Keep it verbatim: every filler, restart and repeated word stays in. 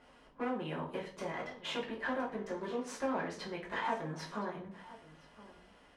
Romeo, if dead, should be cut up into little stars to make the heavens fine.